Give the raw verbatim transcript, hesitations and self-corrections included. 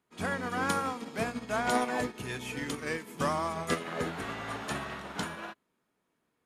Turn around, bend down and kiss you a frog.